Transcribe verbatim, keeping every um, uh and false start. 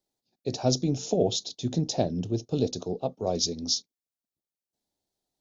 It has been forced to contend with political uprisings.